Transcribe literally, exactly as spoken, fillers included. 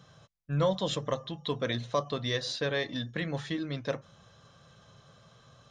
Noto soprattutto per il fatto di essere il primo film interpretato